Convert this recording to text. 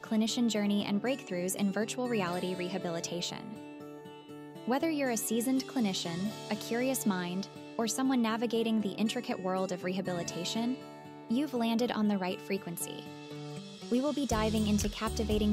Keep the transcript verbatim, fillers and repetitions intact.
clinician journey and breakthroughs in virtual reality rehabilitation. Whether you're a seasoned clinician, a curious mind, or someone navigating the intricate world of rehabilitation, you've landed on the right frequency. We will be diving into captivating